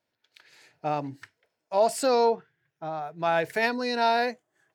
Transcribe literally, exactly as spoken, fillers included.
Um, also, uh, my family and I